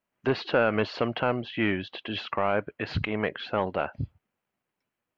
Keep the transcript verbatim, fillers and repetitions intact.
This term is sometimes used to describe ischemic cell death.